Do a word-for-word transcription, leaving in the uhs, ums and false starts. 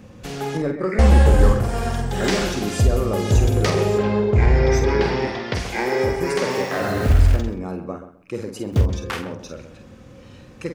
En el programa anterior habíamos iniciado la audición de la obra Orquesta Teatral Scandinalba, que es el ciento once de Mozart,